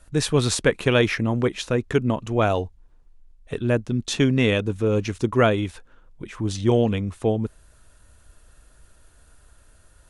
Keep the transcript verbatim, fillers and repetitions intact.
This was a speculation on which they could not dwell. It led them too near the verge of the grave, which was yawning for